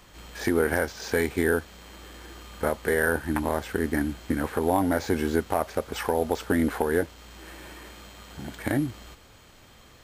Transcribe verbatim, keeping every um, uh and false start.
see what it has to say here about bear and glossary. Again, you know, for long messages it pops up a scrollable screen for you. Okay.